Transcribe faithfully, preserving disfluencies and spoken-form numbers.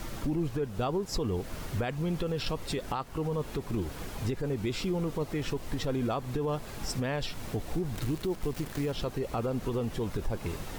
পুরুষদের ডাবলস হল ব্যাডমিন্টনের সবচেয়ে আক্রমণাত্মক রূপ, যেখানে বেশি অনুপাতে শক্তিশালী লাফ দেওয়া, স্ম্যাশ ও খুব দ্রুত প্রতিক্রিয়ার সাথে আদান প্রদান চলতে থাকে।